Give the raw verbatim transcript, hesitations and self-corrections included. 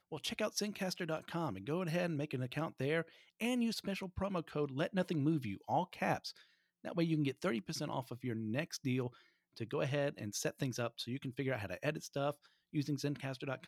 Well, check out Zencastr dot com and go ahead and make an account there and use special promo code Let Nothing Move You, all caps. That way you can get thirty percent off of your next deal to go ahead and set things up so you can figure out how to edit stuff using Zencastr dot